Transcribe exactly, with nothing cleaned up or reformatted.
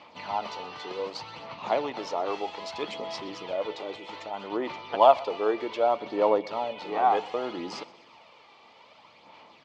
content to those highly desirable constituencies that advertisers are trying to reach. Left a very good job at the L A Times in yeah. the mid thirties.